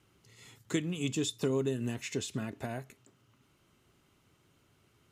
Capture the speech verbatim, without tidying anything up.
Couldn't you just throw it in an extra smack pack?